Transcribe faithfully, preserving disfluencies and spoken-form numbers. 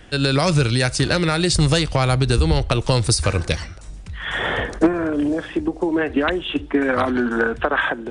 العذر اللي يعطيه الامن علاش نضيقوا على العباد هذوما ونقلقوهم في السفر نتاعهم. ميرسي بوكو مهدي، عايشك على الطرح